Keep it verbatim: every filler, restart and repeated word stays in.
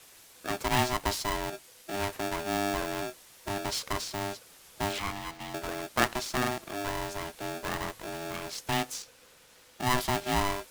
In today's episode, we have another woman who discusses Sharia being brought in Pakistan and why is that being brought up in the United States. We also hear